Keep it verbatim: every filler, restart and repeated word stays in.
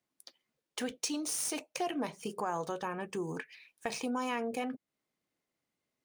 Dwyt ti'n sicr methu gweld o dan y dŵr, felly mae angen